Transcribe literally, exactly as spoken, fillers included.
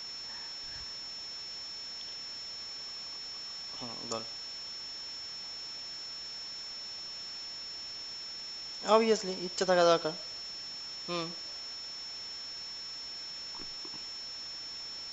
হুম বল। Obviously ইচ্ছা থাকা দরকার। হুম